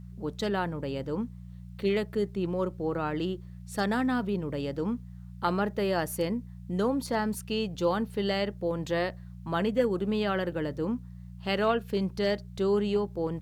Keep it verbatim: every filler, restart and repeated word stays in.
ஒச்சலானுடையதும், கிழக்கு திமோர் போராளி சனானாவினுடையதும், Amartya Sen, நோம் Chomsky, John பில்ஐர் போன்ற மனித உரிமையாளர்களதும், ஹெரால்ட் பின்ட்டர், டோரியோ போன்ற